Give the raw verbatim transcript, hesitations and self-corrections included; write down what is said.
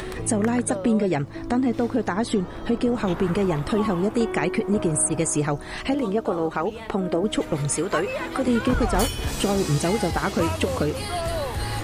就拉側邊嘅人，但係到佢打算去叫後邊嘅人退後一啲解決呢件事嘅時候，喺另一個路口碰到速龍小隊，佢哋叫佢走，再唔走就打佢捉佢。